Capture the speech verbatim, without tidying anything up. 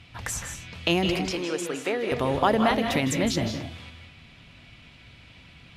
and continuously variable automatic transmission.